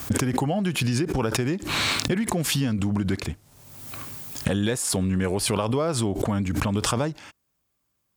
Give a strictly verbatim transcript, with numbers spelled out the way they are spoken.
télécommande utilisée pour la télé et lui confie un double de clé. Elle laisse son numéro sur l'ardoise au coin du plan de travail